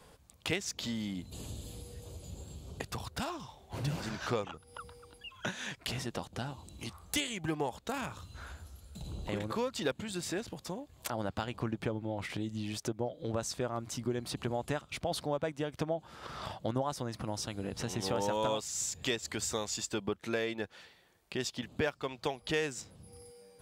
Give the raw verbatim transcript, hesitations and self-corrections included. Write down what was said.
Qu'est-ce qui est en retard? On dirait une com. Qu'est-ce qui est en retard? Il est terriblement en retard. Et on a... il a plus de C S pourtant. Ah, on a pas recall depuis un moment, je te l'ai dit justement. On va se faire un petit golem supplémentaire. Je pense qu'on va back directement. On aura son exponentiel golem, ça c'est oh, sûr et certain. Qu'est-ce que ça insiste bot lane? Qu'est-ce qu'il perd comme temps, Kez?